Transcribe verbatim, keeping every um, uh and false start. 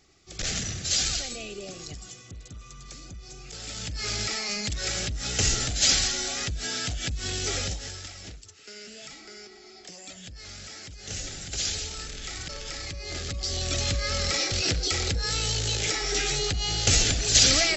Dominating.